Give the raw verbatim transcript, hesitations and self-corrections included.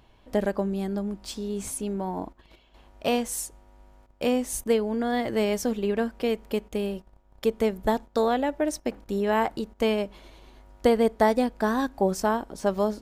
Te recomiendo muchísimo. Es, es de uno de, de esos libros que, que te, que te da toda la perspectiva y te, te detalla cada cosa. O sea, vos